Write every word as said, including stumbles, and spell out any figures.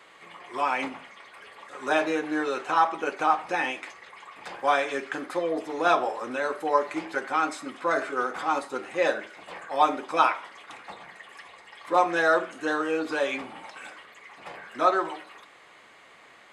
line let in near the top of the top tank, why it controls the level and therefore it keeps a constant pressure, a constant head on the clock. From there, there is a another